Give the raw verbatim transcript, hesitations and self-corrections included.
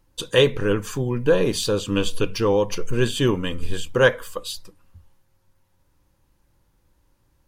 "It's April Fool Day," says Mister George, resuming his breakfast.